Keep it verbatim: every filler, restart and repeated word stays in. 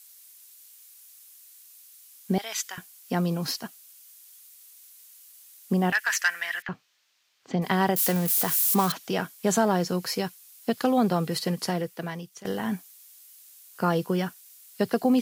Merestä ja minusta. Minä rakastan merta. Sen äärettömyyttä, mahtia ja salaisuuksia, jotka luonto on pystynyt säilyttämään itsellään. Kaikuja, jotka kumittaa